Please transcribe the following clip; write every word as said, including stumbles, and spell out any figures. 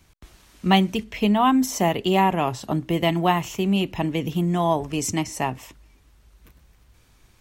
Mae'n dipyn o amser i aros ond bydd e'n well i mi pan fydd hi nôl fis nesaf.